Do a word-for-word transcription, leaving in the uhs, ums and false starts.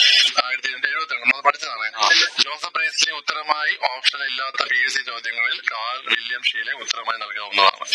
ആയിരത്തി എഴുപത്തി എണ്ണത് പഠിച്ചതാണ്. ജോസഫ് പ്രീസ്ലി ഉത്തരമായി ഓപ്ഷൻ ഇല്ലാത്ത പി എസ് സി ചോദ്യങ്ങളിൽ കാൾ വില്യം ഷീലെ ഉത്തരമായി നൽകാവുന്നതാണ്.